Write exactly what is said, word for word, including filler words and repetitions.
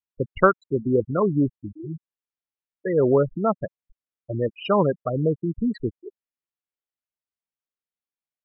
The Turks will be of no use to you. They are worth nothing, and they've shown it by making peace with you.